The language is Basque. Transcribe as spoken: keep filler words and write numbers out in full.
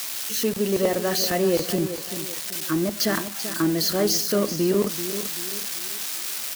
Zibili behar da sariekin, ametsa amesgaizto bihur